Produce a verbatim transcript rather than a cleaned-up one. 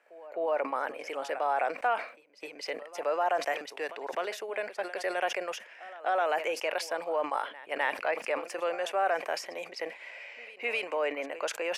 kuormaan, niin silloin se vaarantaa ihmisen, se voi vaarantaa esimerkiksi työturvallisuuden, vaikka siellä rakennusalalla, että ei kerrassaan huomaa ja näe kaikkea, mutta se voi myös vaarantaa sen ihmisen hyvinvoinnin, koska jos